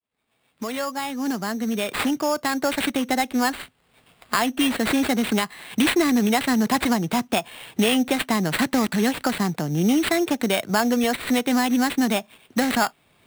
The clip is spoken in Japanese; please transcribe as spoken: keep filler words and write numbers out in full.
模様替え後の番組で進行を担当させていただきます。アイティー 初心者ですが、リスナーの皆さんの立場に立って、メインキャスターの佐藤豊彦さんと二人三脚で番組を進めてまいりますので、どうぞ